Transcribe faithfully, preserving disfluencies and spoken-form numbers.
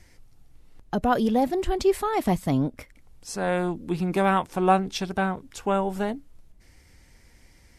About eleven twenty-five, I think. So we can go out for lunch at about twelve then?